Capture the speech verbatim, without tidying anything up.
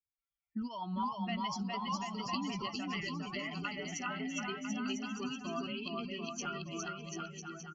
L'uomo venne sottoposto immediatamente ad esami definitivamente corporei ed iniziali.